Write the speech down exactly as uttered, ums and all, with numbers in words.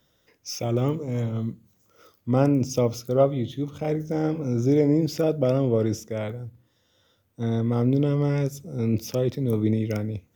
سلام ام، من سابسکرایب یوتیوب خریدم، زیر نیم ساعت برام واریز کردن. ام، ممنونم از ام، سایت نوین ایرانی.